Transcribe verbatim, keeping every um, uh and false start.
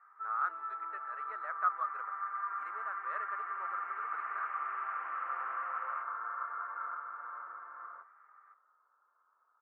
நான் உங்ககிட்ட நிறைய லேப்டாப் வாங்குறவன். இனிமே நான் வேற கடைக்கு போகணும்னு விரும்புறீங்களா?